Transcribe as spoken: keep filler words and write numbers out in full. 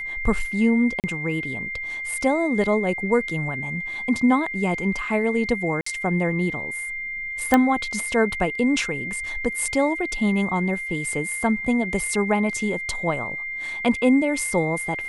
perfumed and radiant, still a little like working women, and not yet entirely divorced from their needles. Somewhat disturbed by intrigues, but still retaining on their faces something of the serenity of toil, and in their souls that